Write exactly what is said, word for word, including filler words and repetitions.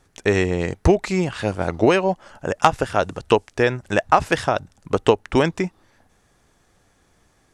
פוקי, אחרי והגוורו, לאף אחד בטופ עשר, לאף אחד בטופ עשרים,